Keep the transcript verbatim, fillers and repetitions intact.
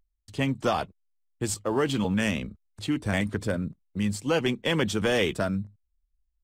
King Tut. His original name, Tutankhaten, means living image of Aten.